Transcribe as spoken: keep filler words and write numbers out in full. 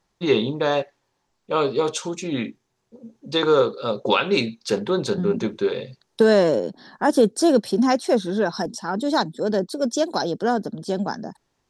也应该要要出去这个呃管理整顿整顿，对嗯。不对？对，而且这个平台确实是很强，就像你说的，这个监管也不知道怎么监管的。